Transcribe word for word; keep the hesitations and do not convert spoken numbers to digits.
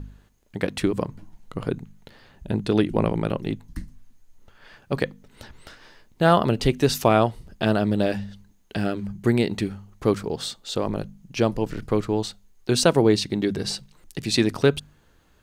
I got two of them. Go ahead and delete one of them I don't need. Okay. Now I'm going to take this file and I'm going to um, bring it into Pro Tools. So I'm going to jump over to Pro Tools. There's several ways you can do this. If you see the clips,